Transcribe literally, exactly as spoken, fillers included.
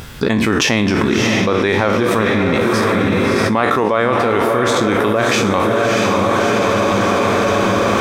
interchangeably, but they have different meanings. Microbiota refers to the collection of